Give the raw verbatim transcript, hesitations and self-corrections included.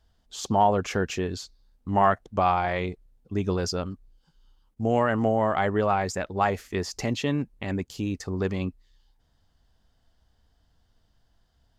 smaller churches marked by legalism. More and more, I realized that life is tension, and the key to living